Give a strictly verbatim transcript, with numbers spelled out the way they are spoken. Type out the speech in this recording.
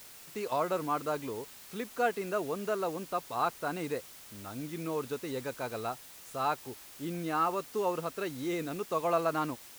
Order ಮಾಡ್ದಾಗ್ಲೂ ಫ್ಲಿಪ್ಕಾರ್ಟಿಂದ ಒಂದಲ್ಲ ಒಂದ್ ತಪ್ಪ್ ಆಗ್ತಾನೆ ಇದೆ. ನಂಗಿನ್ನು ಅವ್ರ್ ಜೊತೆ ಎಗಕ್ಕಾಗಲ್ಲ. ಸಾಕು, ಇನ್ಯಾವತ್ತೂ ಅವ್ರ್ ಹತ್ರ ಏನನ್ನೂ ತಗೊಳಲ್ಲ ನಾನು.